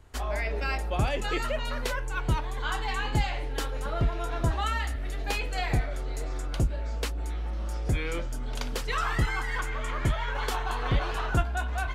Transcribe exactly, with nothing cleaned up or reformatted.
All right, five. Five? On it, on it. Come on, come on, come on. Put your face there. Two.